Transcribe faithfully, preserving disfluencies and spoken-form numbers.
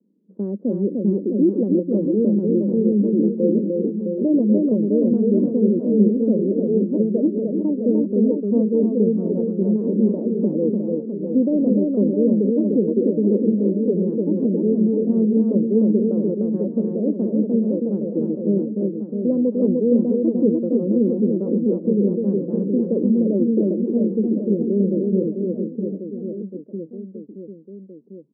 Và trải nghiệm sự biết là một cổng game mà người chơi nên chú ý tới. Đây là một cổng game mang đến cho người chơi những trải nghiệm game hấp dẫn, phong phú với một kho game cùng hàng loạt khuyến mãi ưu đãi khổng lồ. Vì đây là một cổng game được phát triển dựa trên độ uy tín của nhà phát hành game cao như cổng game được bảo mật khá chặt chẽ và thông tin tài khoản của người chơi. Là một cổng game đang phát triển và có nhiều triển vọng dựa trên nền tảng đáng tin cậy như đầy sự cạnh tranh trên thị trường game đời thường.